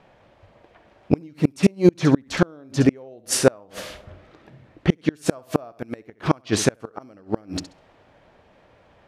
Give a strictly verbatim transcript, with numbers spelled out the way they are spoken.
when you continue to return to the old self, pick yourself up and make a conscious effort. I'm going to run